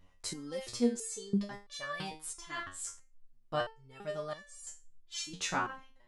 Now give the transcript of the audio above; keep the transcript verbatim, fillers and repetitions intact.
To lift him seemed a giant's task, but nevertheless she tried.